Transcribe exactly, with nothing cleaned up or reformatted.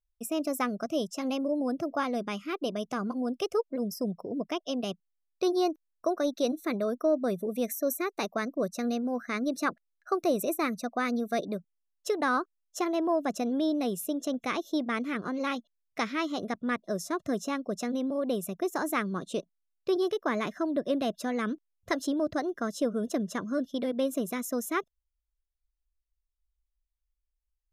Xem cho rằng có thể Trang Nemu muốn thông qua lời bài hát để bày tỏ mong muốn kết thúc lùm xùm cũ một cách êm đẹp. Tuy nhiên, cũng có ý kiến phản đối cô bởi vụ việc xô xát tại quán của Trang Nemu khá nghiêm trọng, không thể dễ dàng cho qua như vậy được. Trước đó, Trang Nemu và Trần My nảy sinh tranh cãi khi bán hàng online. Cả hai hẹn gặp mặt ở shop thời trang của Trang Nemu để giải quyết rõ ràng mọi chuyện. Tuy nhiên kết quả lại không được êm đẹp cho lắm, thậm chí mâu thuẫn có chiều hướng trầm trọng hơn khi đôi bên xảy ra xô xát.